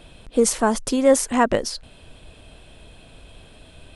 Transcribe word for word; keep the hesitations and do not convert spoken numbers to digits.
his fastidious habits.